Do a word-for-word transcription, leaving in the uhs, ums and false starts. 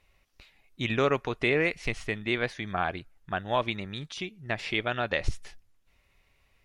Il loro potere si estendeva sui mari, ma nuovi nemici nascevano ad est.